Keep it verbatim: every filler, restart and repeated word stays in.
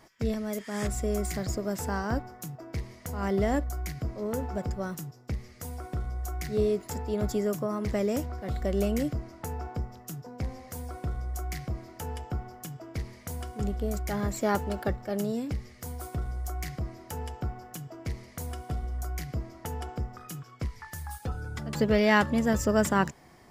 ये हमारे पास है सरसों का साग, पालक और बथुआ। ये तीनों चीज़ों को हम पहले कट कर लेंगे। देखिए इस तरह से आपने कट करनी है। सबसे पहले आपने सरसों का साग